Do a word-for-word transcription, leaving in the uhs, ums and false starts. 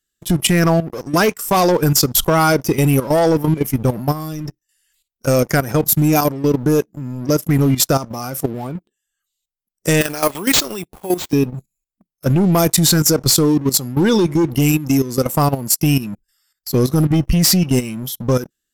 YouTube channel. Like, follow, and subscribe to any or all of them if you don't mind. Uh, kind of helps me out a little bit and lets me know you stopped by, for one. And I've recently posted a new My Two Cents episode with some really good game deals that I found on Steam. So it's going to be P C games, but